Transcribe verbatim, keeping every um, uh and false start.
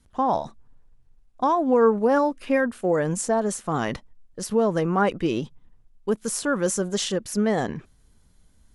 Paul. All were well cared for and satisfied, as well they might be, with the service of the ship's men.